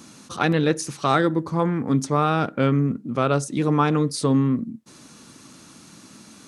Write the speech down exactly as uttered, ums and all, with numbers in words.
eine letzte Frage bekommen, und zwar ähm, war das Ihre Meinung zum